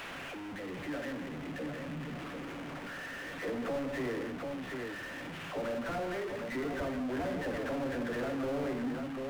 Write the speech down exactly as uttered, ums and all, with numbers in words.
Entonces, entonces comentarles que esta ambulancia que estamos entregando hoy